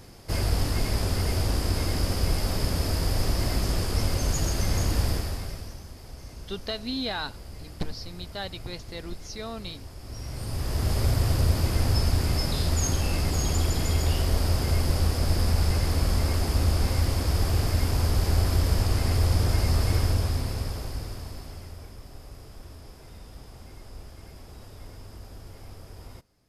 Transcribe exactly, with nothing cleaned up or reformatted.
Tuttavia, in prossimità di queste eruzioni